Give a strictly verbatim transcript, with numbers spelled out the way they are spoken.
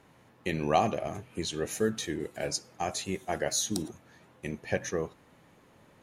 In Rada, he is referred to as Ati Agasu in Petro.